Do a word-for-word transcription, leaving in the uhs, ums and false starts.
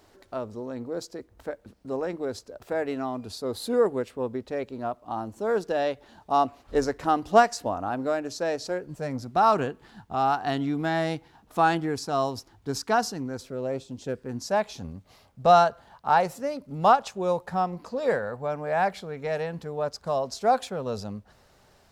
of the linguistic, the linguist Ferdinand de Saussure, which we'll be taking up on Thursday, um, is a complex one. I'm going to say certain things about it, uh, and you may find yourselves discussing this relationship in section. But I think much will come clear when we actually get into what's called structuralism